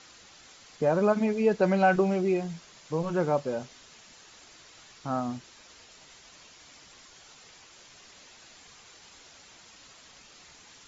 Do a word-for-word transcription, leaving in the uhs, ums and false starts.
केरला में भी है, तमिलनाडु में भी है, दोनों जगह पे है। हाँ।